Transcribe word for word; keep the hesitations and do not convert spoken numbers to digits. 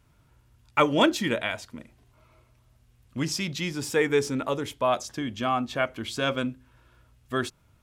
I want you to ask me. We see Jesus say this in other spots too. John chapter seven, verse